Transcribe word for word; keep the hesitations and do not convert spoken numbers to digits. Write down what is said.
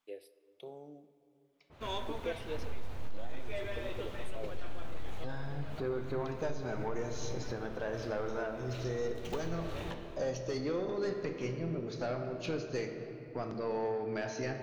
¿Tú, ¿tú qué hacías en Ah, qué, qué bonitas memorias este, me traes, la verdad. Este, bueno, este, yo de pequeño me gustaba mucho este, cuando me hacían